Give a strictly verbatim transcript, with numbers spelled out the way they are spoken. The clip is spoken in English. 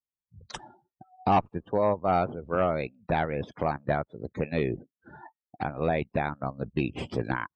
After twelve hours of rowing, Darius climbed out of the canoe and laid down on the beach to nap.